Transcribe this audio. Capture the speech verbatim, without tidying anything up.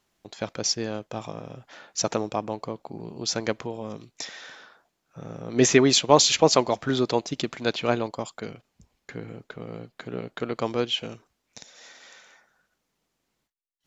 te faire passer euh, par euh, certainement par Bangkok ou, ou Singapour. euh, euh, mais c'est oui, je pense, je pense que c'est encore plus authentique et plus naturel encore que, que, que, que le, que le Cambodge.